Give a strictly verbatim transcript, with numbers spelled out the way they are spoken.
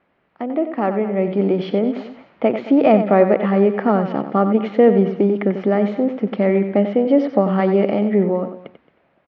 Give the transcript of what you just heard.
Under current regulations, taxi and private hire cars are public service vehicles licensed to carry passengers for hire and reward.